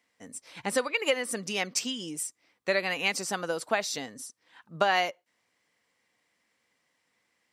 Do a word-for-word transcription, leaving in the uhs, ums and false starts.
And so we're going to get into some D M Ts that are going to answer some of those questions. But